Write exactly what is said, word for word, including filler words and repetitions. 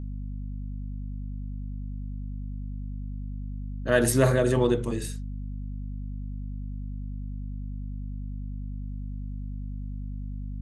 Ah, eles largaram de mão depois.